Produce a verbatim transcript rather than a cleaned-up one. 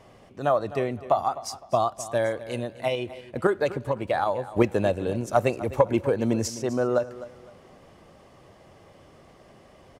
They know what they're doing, but but they're in an, a, a group they could probably get out of with the Netherlands. I think you're probably putting them in a similar